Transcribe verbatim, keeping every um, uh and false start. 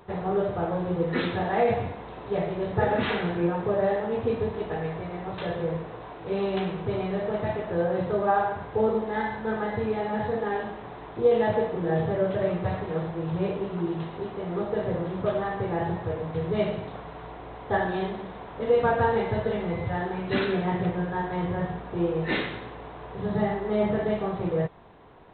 tenemos los pagos directos a la E F y aquellos pagos que nos llegan fuera de municipios que también tenemos que hacer, eh, teniendo en cuenta que todo esto va por una normatividad nacional y en la circular cero treinta que nos rige y, y tenemos que hacer un informe ante la superintendencia. También el departamento trimestralmente viene haciendo unas mesas de, esas mesas de conciliación